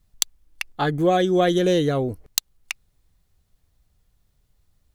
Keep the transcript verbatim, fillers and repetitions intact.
Ajuai wai yele yau.